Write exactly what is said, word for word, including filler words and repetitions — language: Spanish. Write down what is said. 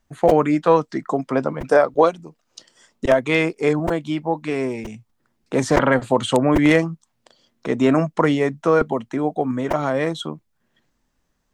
favorito, estoy completamente de acuerdo, ya que es un equipo que, que se reforzó muy bien, que tiene un proyecto deportivo con miras a eso,